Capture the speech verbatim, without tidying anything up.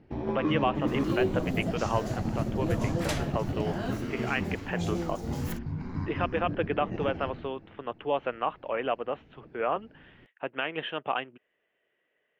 Bei dir war es halt eben wetterbedingt oder halt temperaturbedingt, dass es halt so sich eingependelt hat. Ich habe ich hab da gedacht, du wärst einfach so von Natur aus eine Nachteule, aber das zu hören, hat mir eigentlich schon ein paar Einblicke